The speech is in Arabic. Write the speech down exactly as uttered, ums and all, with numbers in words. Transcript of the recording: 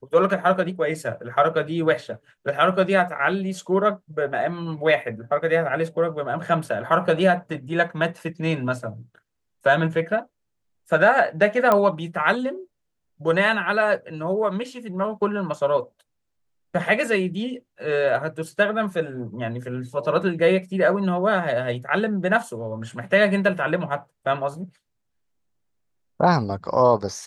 وبتقول لك الحركه دي كويسه، الحركه دي وحشه، الحركه دي هتعلي سكورك بمقام واحد، الحركه دي هتعلي سكورك بمقام خمسه، الحركه دي هتدي لك مات في اتنين مثلا. فاهم الفكره؟ فده ده كده هو بيتعلم بناء على ان هو مشي في دماغه كل المسارات. فحاجه زي دي آه، هتستخدم في ال... يعني في الفترات الجايه كتير قوي، ان هو ه- هيتعلم بنفسه، هو مش محتاجك انت اللي تعلمه حتى. فاهم قصدي؟ فاهمك اه، بس